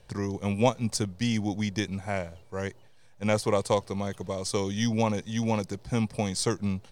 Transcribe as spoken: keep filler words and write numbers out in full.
through and wanting to be what we didn't have, right? And that's what I talked to Mike about. So you wanted you wanted to pinpoint certain